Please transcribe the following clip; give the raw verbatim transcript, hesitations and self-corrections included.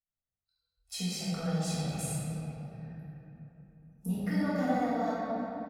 注釈は以上です。肉の体は